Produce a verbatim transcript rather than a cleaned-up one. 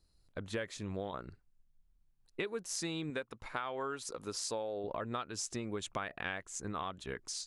Objection one. It would seem that the powers of the soul are not distinguished by acts and objects.